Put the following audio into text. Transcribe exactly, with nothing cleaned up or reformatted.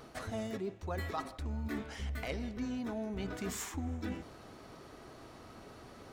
Frais, des poils partout, elle dit non mais t'es fou.